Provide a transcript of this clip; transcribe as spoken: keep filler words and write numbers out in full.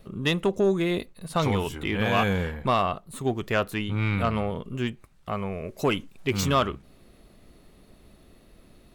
伝統工芸産業っていうのは、ね、まあすごく手厚い、うん、あのあの濃い歴史のある